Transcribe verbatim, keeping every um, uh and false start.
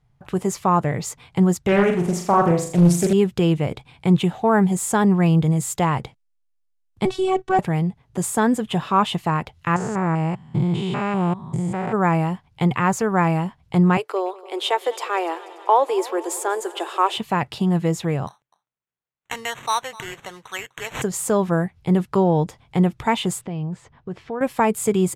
with his fathers, and was buried with his fathers in the city of David, and Jehoram his son reigned in his stead. And he had brethren, the sons of Jehoshaphat, Azariah, and Azariah, and Michael, and Shephatiah. All these were the sons of Jehoshaphat king of Israel. And their father gave them great gifts of silver, and of gold, and of precious things, with fortified cities